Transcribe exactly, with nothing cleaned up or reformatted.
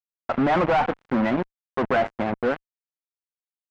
mammographic screening for breast cancer,